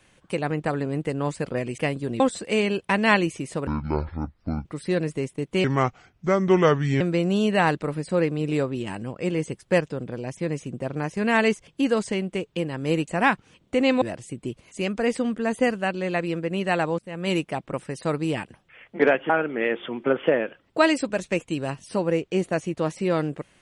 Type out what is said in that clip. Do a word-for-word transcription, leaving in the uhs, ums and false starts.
que lamentablemente no se realiza en Universo. El análisis sobre las repercusiones de este tema, dando la bienvenida al profesor Emilio Viano. Él es experto en relaciones internacionales y docente en América. Tenemos University. Siempre es un placer darle la bienvenida a La Voz de América, profesor Viano. Gracias, es un placer. ¿Cuál es su perspectiva sobre esta situación?